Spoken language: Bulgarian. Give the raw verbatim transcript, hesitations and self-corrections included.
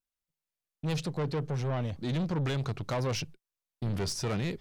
нещо, което е пожелание. Един проблем, като казваш инвестиране,